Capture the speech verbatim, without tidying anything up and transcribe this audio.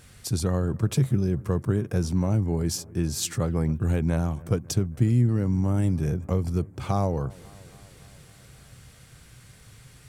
are particularly appropriate as my voice is struggling right now. But to be reminded of the power